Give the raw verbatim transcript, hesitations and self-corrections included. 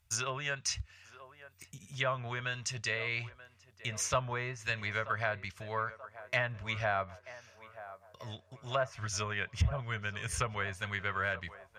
resilient young women today in some ways than we've ever had before, and we have less resilient young women in some ways than we've ever had before.